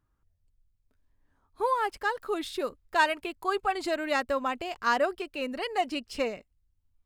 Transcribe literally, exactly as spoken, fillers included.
હું આજકાલ ખુશ છું કારણ કે કોઈપણ જરૂરિયાતો માટે આરોગ્ય કેન્દ્ર નજીક છે.